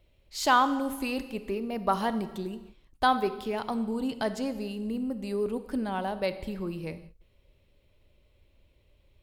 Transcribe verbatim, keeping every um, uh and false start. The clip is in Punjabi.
ਸ਼ਾਮ ਨੂੰ ਫੇਰ ਕੀਤੇ ਮੈਂ ਬਾਹਰ ਨਿਕਲੀ ਤਾਂ ਵੇਖਿਆ ਅੰਗੂਰੀ ਅਜੇ ਵੀ ਨਿੰਮ ਦਿਓ ਰੁੱਖ ਨਾਲਾਂ ਬੈਠੀ ਹੋਈ ਹੈ.